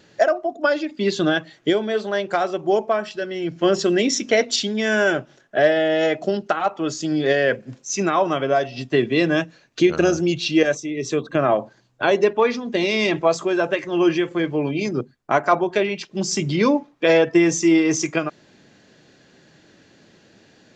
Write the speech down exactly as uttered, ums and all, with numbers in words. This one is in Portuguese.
era um pouco mais difícil, né? Eu mesmo lá em casa, boa parte da minha infância, eu nem sequer tinha é, contato, assim, é, sinal, na verdade, de T V, né? Que uhum. transmitia esse, esse outro canal. Aí depois de um tempo, as coisas, a tecnologia foi evoluindo, acabou que a gente conseguiu é, ter esse, esse canal